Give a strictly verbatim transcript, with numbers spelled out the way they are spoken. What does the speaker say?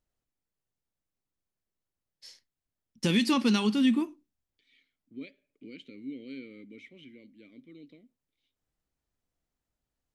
T'as vu toi un peu Naruto du coup? Ouais, ouais, je t'avoue, en vrai, euh, bah, je pense que j'ai vu un- il y a un peu longtemps.